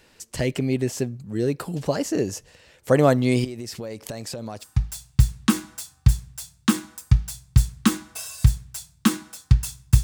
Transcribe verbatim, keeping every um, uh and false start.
It's taken me to some really cool places. For anyone new here this week, thanks so much.